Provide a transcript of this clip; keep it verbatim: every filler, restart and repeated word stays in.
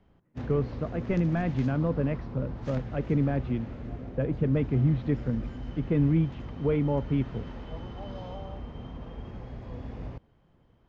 Because I can imagine, I'm not an expert, but I can imagine that it can make a huge difference. It can reach way more people.